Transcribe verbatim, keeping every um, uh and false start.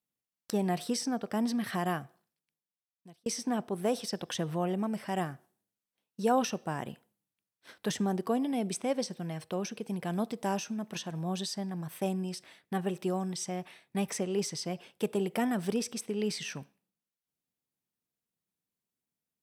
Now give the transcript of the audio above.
και να αρχίσεις να το κάνεις με χαρά. Να αρχίσεις να αποδέχεσαι το ξεβόλεμα με χαρά. Για όσο πάρει. Το σημαντικό είναι να εμπιστεύεσαι τον εαυτό σου και την ικανότητά σου να προσαρμόζεσαι, να μαθαίνεις, να βελτιώνεσαι, να εξελίσσεσαι και τελικά να βρίσκεις τη λύση σου.